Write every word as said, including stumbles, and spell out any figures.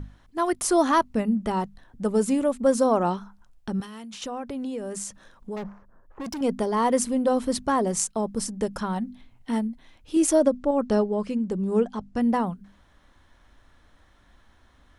Now it so happened that the Wazir of Basora, a man short in years, was sitting at the lattice window of his palace opposite the Khan, and he saw the porter walking the mule up and down.